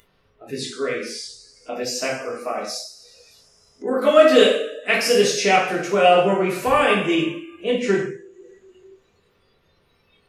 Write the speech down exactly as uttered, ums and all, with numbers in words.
of his grace, of his sacrifice. We're going to Exodus chapter twelve, where we find the intro